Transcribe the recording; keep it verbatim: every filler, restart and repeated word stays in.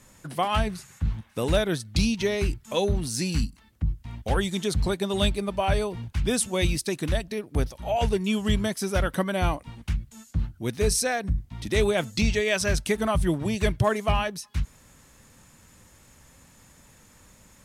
Vibes, the letters D J O Z. Or you can just click on the link in the bio. This way you stay connected with all the new remixes that are coming out. With this said, today we have D J S S kicking off your weekend party vibes.